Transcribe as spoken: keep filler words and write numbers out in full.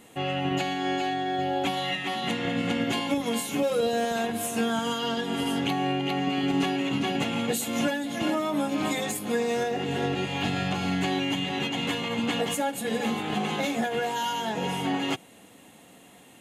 A strange woman kissed me, a tattoo in her eyes.